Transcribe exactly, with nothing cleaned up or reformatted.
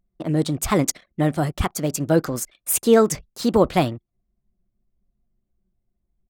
emerging talent known for her captivating vocals, skilled keyboard playing,